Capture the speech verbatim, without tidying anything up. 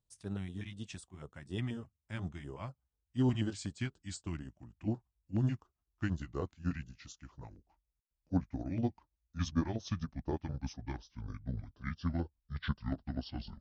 Государственную юридическую академию эм гэ ю а и Университет истории и культур, УНИК, кандидат юридических наук. Культуролог, избирался депутатом Государственной Думы третьего и четвертого созыва.